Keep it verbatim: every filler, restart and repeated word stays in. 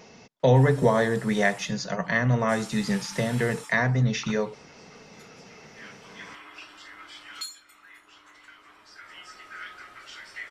All required reactions are analyzed using standard ab initio